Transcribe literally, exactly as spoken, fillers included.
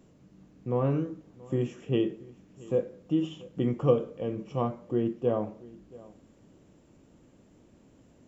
fish head Saltish Beancurd and Char Kway Teow